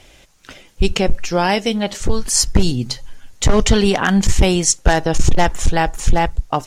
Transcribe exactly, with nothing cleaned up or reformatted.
He kept driving at full speed, totally unfazed by the flap, flap, flap of